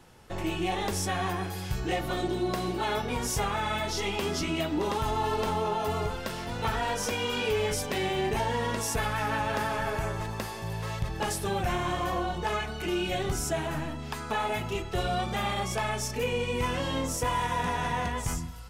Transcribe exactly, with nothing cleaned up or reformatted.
Criança, levando uma mensagem de amor, paz e esperança. Pastoral da Criança, para que todas as crianças